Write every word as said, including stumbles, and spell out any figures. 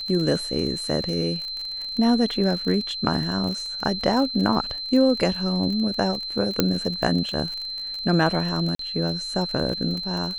"Ulysses," said he, "now that you have reached my house, I doubt not you will get home without further misadventure, no matter how much you have suffered in the past.